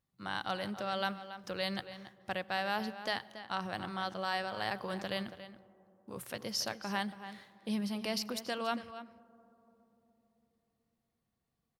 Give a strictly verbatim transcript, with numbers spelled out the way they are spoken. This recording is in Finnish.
Mä olin tuolla, tulin pari päivää sitten Ahvenanmaalta laivalla ja kuuntelin buffetissa kahden ihmisen keskustelua.